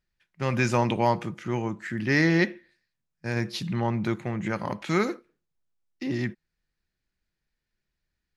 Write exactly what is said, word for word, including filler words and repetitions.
dans des endroits un peu plus reculés, euh, qui demandent de conduire un peu. Et